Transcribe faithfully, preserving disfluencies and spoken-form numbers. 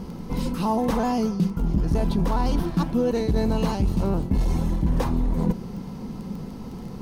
Alright, is that your wife? I put it in a life, uh